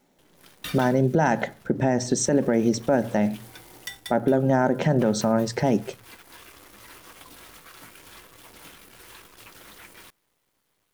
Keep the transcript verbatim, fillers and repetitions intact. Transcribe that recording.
Man in black prepares to celebrate his birthday by blowing out the candles on his cake.